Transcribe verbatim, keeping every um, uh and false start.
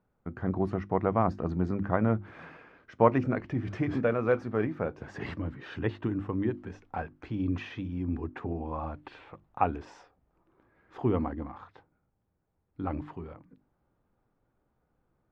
kein großer Sportler warst. Also mir sind keine sportlichen Aktivitäten deinerseits überliefert. Da sehe ich mal, wie schlecht du informiert bist. Alpinski, Motorrad, alles. Früher mal gemacht. Lang früher.